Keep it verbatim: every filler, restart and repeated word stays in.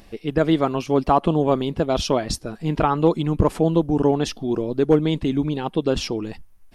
ed avevano svoltato nuovamente verso est, entrando in un profondo burrone scuro, debolmente illuminato dal sole.